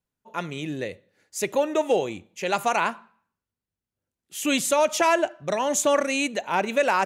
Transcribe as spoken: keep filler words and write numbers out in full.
a mille. Secondo voi ce la farà? Sui social Bronson Reed ha rivelato